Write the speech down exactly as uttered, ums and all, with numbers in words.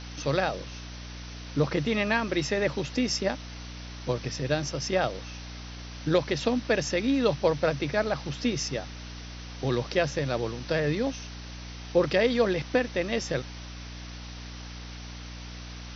consolados. Los que tienen hambre y sed de justicia, porque serán saciados. Los que son perseguidos por practicar la justicia, o los que hacen la voluntad de Dios, porque a ellos les pertenece el